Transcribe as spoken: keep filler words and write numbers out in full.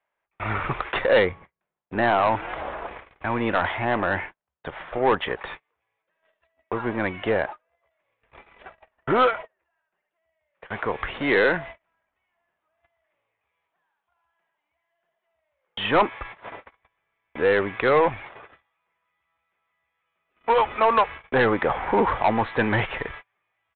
Okay, now, now we need our hammer to forge it. What are we gonna get? Can I go up here? Jump. There we go. Oh, no, no. There we go. Whew, almost didn't make it.